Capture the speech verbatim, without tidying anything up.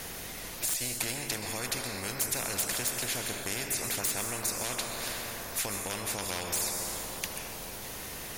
Sie ging dem heutigen Münster als christlicher Gebets- und Versammlungsort von Bonn voraus.